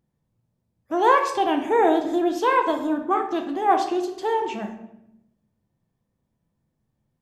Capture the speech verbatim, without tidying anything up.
Relaxed and unhurried, he resolved that he would walk to the nearest street in Tanger.